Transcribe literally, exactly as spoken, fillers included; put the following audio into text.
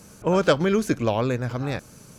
โอ้แต่ไม่รู้สึกร้อนเลยนะครับเนี่ย